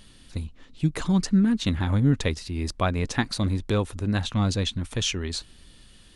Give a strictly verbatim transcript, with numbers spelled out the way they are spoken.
You can't imagine how irritated he is by the attacks on his bill for the nationalisation of fisheries.